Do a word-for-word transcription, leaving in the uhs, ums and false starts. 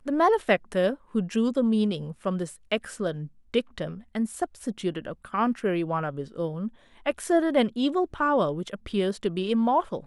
The malefactor who drew the meaning from this excellent dictum and substituted a contrary one of his own exerted an evil power which appears to be immortal.